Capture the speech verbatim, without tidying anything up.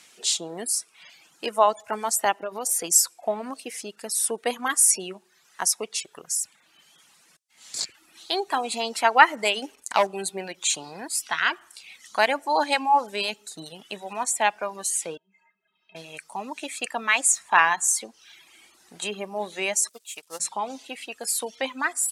e volto para mostrar para vocês como que fica super macio as cutículas. Então, gente, aguardei alguns minutinhos, tá? Agora eu vou remover aqui e vou mostrar para vocês é, como que fica mais fácil de remover as cutículas, como que fica super macio.